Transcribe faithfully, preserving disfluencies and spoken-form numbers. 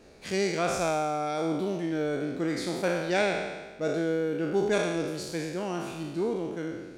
créé grâce à, au don d'une collection familiale bah de, de beau-père de notre vice-président, hein, Philippe Dault. Donc, euh,